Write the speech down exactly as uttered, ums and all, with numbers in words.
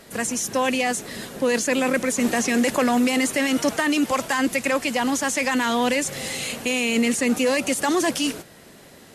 Nuestras historias, poder ser la representación de Colombia en este evento tan importante, creo que ya nos hace ganadores eh, en el sentido de que estamos aquí